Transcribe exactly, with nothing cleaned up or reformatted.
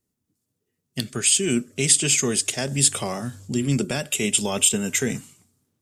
In pursuit, Ace destroys Cadby's car, leaving the Batcage lodged in a tree.